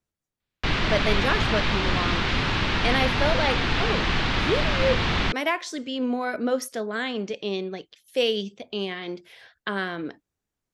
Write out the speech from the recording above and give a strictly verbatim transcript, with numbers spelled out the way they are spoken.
But then Joshua came along, and I felt like, oh, he might actually be more most aligned in like faith and um